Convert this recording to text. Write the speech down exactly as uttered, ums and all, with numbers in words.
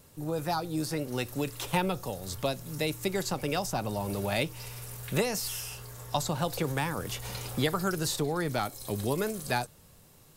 without using liquid chemicals, but they figured something else out along the way. This also helps your marriage. You ever heard of the story about a woman that